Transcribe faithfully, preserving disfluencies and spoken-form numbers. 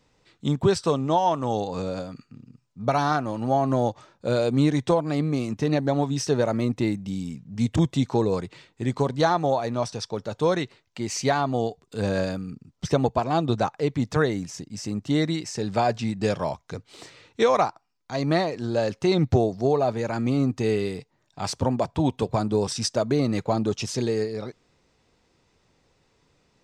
In questo nono eh, brano, nono eh, mi ritorna in mente, ne abbiamo viste veramente di, di tutti i colori. Ricordiamo ai nostri ascoltatori che siamo eh, stiamo parlando da Happy Trails, i sentieri selvaggi del rock. E ora, ahimè, il, il tempo vola veramente a sprombattuto quando si sta bene, quando ci se le